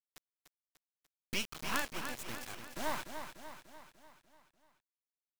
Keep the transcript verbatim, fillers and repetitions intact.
Be glad when those things happen. Why?